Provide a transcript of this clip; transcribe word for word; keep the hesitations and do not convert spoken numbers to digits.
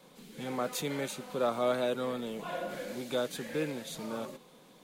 Me and my teammates, we put our hard hat on and we got to business. And uh,